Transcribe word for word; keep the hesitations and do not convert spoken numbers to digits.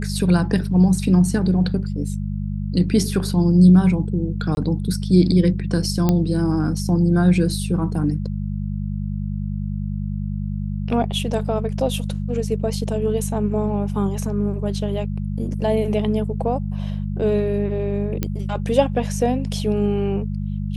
sur la performance financière de l'entreprise. Et puis sur son image en tout cas, donc tout ce qui est e-réputation ou bien son image sur Internet. Ouais, je suis d'accord avec toi. Surtout, je sais pas si tu as vu récemment, enfin récemment, on va dire il y a l'année dernière ou quoi, euh, il y a plusieurs personnes qui ont